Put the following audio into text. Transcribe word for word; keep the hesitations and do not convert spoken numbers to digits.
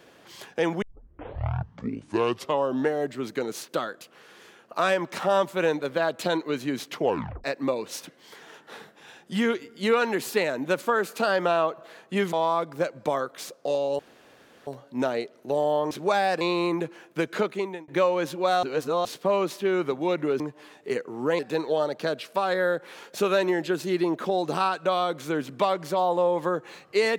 And we, that's how our marriage was going to start. I am confident that that tent was used twice at most. You you understand, the first time out, you've a dog that barks all night long. It's wet, the cooking didn't go as well as it was supposed to. The wood was, it rained, it didn't want to catch fire. So then you're just eating cold hot dogs. There's bugs all over. It